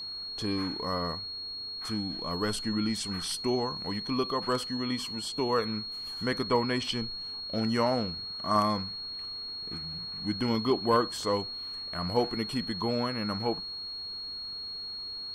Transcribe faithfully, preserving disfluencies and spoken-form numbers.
to uh, to uh, Rescue, Release, and Restore, or you can look up Rescue, Release, and Restore and make a donation on your own. Um, we're doing good work, so I'm hoping to keep it going, and I'm hoping